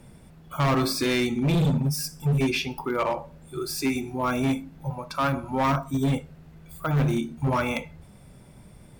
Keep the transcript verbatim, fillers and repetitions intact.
how to say means in Haitian Creole. You'll say moyen. One more time, moyen. Finally, moyen.